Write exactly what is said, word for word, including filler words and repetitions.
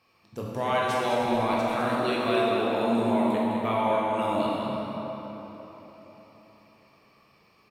The brightest walking lights currently available on the market are none.